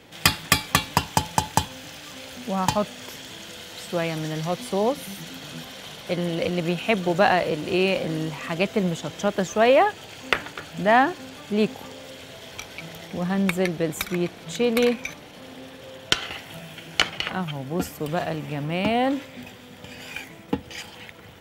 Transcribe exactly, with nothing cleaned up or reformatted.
وهحط شويه من الهوت صوص. اللي بيحبوا بقى الايه الحاجات المشطشطه شويه ده ليكو. وهنزل بالسويت تشيلي اهو. بصوا بقى الجمال.